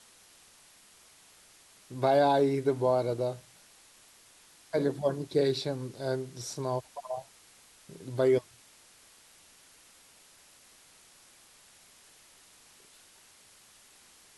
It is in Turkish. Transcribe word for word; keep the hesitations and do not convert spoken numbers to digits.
Bayağı iyiydi bu arada. Californication and Snow. Bayıldım.